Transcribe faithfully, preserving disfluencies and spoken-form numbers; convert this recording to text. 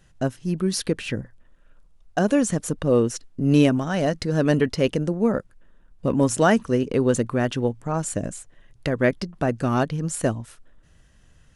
of Hebrew Scripture. Others have supposed Nehemiah to have undertaken the work, but most likely it was a gradual process, directed by God himself.